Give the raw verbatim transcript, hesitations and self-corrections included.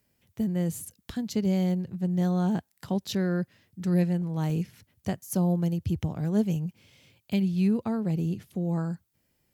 than this punch it in, vanilla, culture-driven life that so many people are living. And you are ready for